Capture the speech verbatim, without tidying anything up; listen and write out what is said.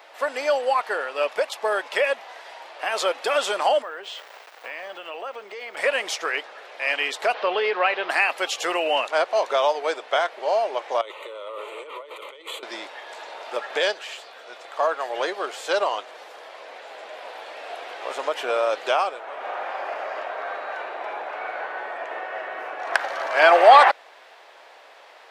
For Neil Walker, the Pittsburgh kid has a dozen homers and an eleven-game hitting streak, and he's cut the lead right in half. It's two to one. That ball got all the way to the back wall. Looked like uh, hit right at the base of the the bench that the Cardinal relievers sit on. Wasn't much uh, doubt it. And Walker.